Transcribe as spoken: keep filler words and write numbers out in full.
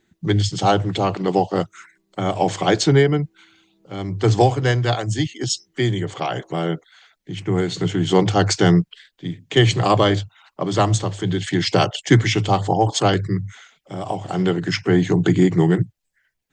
mindestens halben Tag in der Woche äh, auch frei zu nehmen. Ähm, das Wochenende an sich ist weniger frei, weil nicht nur ist natürlich sonntags dann die Kirchenarbeit, aber Samstag findet viel statt. Typischer Tag für Hochzeiten, äh, auch andere Gespräche und Begegnungen.